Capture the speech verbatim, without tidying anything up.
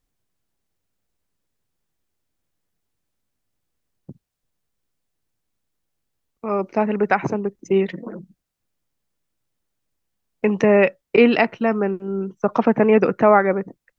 اه، بتاعة البيت احسن بكتير. انت ايه الاكلة من ثقافة تانية دقتها وعجبتك؟